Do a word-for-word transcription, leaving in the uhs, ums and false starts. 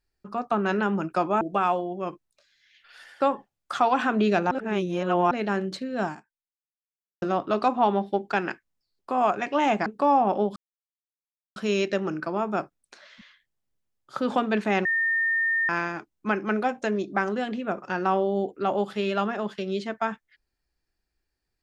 ก็ตอนนั้นน่ะเหมือนกับว่าหูเบาแบบ ก็เขาก็ทำดีกับเรา อะไรอย่างเงี้ย เราอะเลยดันเชื่อ แล้ว แล้วก็พอมาคบกันน่ะ ก็แรก ๆ อะ ก็ โอ เค แต่เหมือนกับว่าแบบ คือคนเป็นแฟน อ่า มัน มันก็จะมีบางเรื่องที่แบบ อ่า เรา เราโอเค เราไม่โอเค งี้ใช่เปล่า?